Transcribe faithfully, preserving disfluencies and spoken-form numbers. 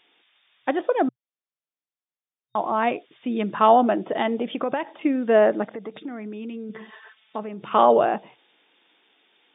I just want to how I see empowerment, and if you go back to the like the dictionary meaning of empower,